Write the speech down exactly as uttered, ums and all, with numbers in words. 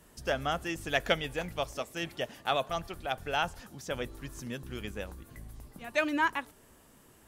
Justement, c'est la comédienne qui va ressortir et qu'elle va prendre toute la place ou ça va être plus timide, plus réservé. Et en terminant,